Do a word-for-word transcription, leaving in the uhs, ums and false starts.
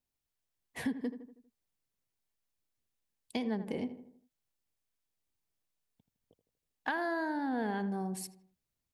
え、なんて？ああー、あの、ス